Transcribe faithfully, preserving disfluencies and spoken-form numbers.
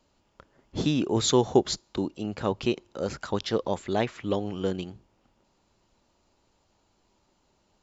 he also hopes to inculcate A culture of lifelong learning